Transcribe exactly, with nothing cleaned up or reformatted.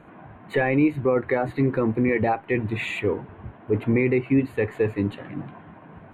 Chinese broadcasting company adapted this show, which made a huge success in China.